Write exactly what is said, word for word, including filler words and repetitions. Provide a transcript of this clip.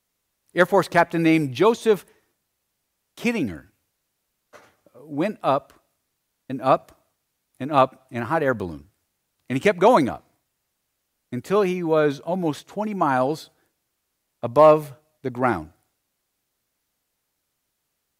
Air Force captain named Joseph Kittinger went up and up and up in a hot air balloon. And he kept going up until he was almost twenty miles above the ground.